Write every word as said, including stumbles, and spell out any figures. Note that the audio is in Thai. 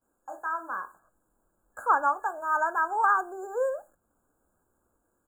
ไอ้ตั้มอ่ะขอน้องแต่งงานแล้วนะเมื่อวานนี้